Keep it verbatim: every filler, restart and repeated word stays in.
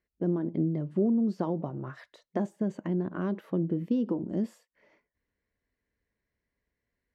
wenn man in der Wohnung sauber macht, dass das eine Art von Bewegung ist,